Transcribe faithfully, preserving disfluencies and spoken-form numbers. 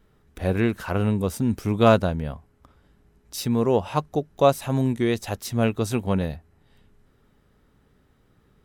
배를 가르는 것은 불가하다며 침으로 학곡과 사문교에 자침할 것을 권해